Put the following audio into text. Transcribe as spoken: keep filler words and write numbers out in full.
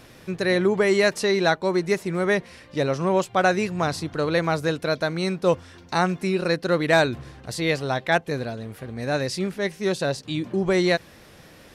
entre el V I H y la COVID diecinueve y a los nuevos paradigmas y problemas del tratamiento antirretroviral. Así es la Cátedra de Enfermedades Infecciosas y V I H